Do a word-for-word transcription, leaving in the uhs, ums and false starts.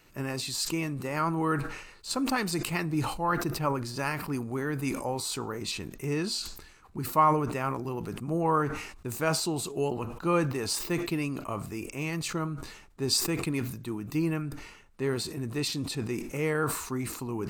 And as you scan downward, sometimes it can be hard to tell exactly where the ulceration is. We follow it down a little bit more. The vessels all look good. There's thickening of the antrum. There's thickening of the duodenum. There's, in addition to the air, free fluid